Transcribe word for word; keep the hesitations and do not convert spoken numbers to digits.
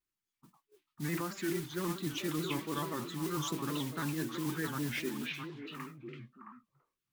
Nei vasti orizzonti il cielo svaporava azzurro sopra montagne azzurre evanescenti.